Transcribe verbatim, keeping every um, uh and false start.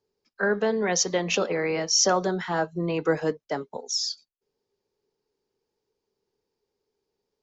Urban residential areas seldom have neighborhood temples.